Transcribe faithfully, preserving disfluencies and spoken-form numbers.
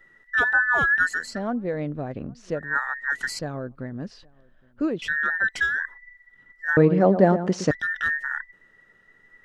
Doesn't sound very inviting, said Rob with a sour grimace. Who is your number two? Lloyd held out the second.